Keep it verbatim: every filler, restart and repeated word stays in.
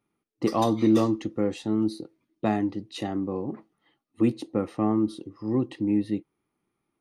They all belong to Parsons' band Jambo, which performs Roots music.